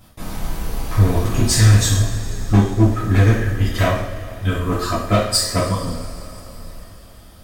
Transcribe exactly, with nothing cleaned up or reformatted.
Pour toutes ces raisons, le groupe Les Républicains ne votera pas cet amendement.